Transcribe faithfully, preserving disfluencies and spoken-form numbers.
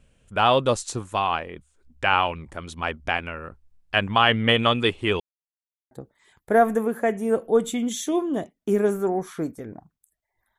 Thou dost survive. Down comes my banner, and my men on the hill. Правда, выходило очень шумно и разрушительно.